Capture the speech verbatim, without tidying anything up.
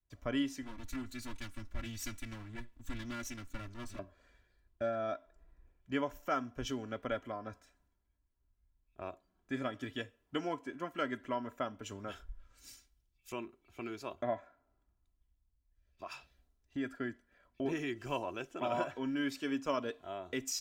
till Paris igår. Och troligtvis åker han från Paris till Norge och följer med sina föräldrar. Så. Uh, det var fem personer på det planet. Ja. Till Frankrike. De, åkte, de flög ett plan med fem personer. Från, från U S A? Ja. Va? Helt sjukt. Och, det är ju galet. Ja, och nu ska vi ta det ja. ett